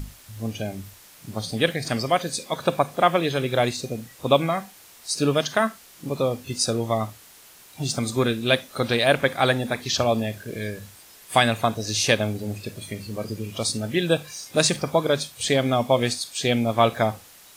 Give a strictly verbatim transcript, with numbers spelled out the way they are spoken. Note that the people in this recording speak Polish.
Włączyłem właśnie gierkę, chciałem zobaczyć. Octopath Travel, jeżeli graliście, to podobna stylóweczka, bo to pikselowa, gdzieś tam z góry lekko J R P G, ale nie taki szalony jak yy, Final Fantasy siedem, gdzie musicie poświęcić bardzo dużo czasu na buildy. Da się w to pograć, przyjemna opowieść, przyjemna walka